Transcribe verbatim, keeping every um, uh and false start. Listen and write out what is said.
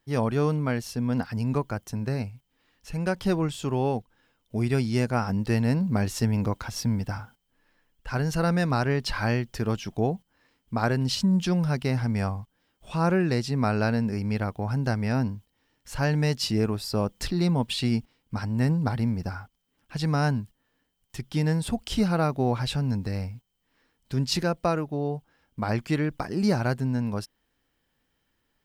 이 어려운 말씀은 아닌 것 같은데 생각해 볼수록 오히려 이해가 안 되는 말씀인 것 같습니다. 다른 사람의 말을 잘 들어주고 말은 신중하게 하며 화를 내지 말라는 의미라고 한다면 삶의 지혜로서 틀림없이 맞는 말입니다. 하지만 듣기는 속히 하라고 하셨는데 눈치가 빠르고 말귀를 빨리 알아듣는 것